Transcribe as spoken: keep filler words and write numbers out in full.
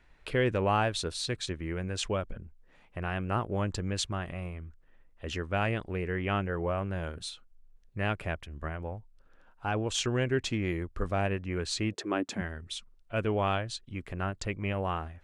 carry the lives of six of you in this weapon, and I am not one to miss my aim, as your valiant leader yonder well knows. Now, Captain Bramble, I will surrender to you, provided you accede to my terms. Otherwise, you cannot take me alive.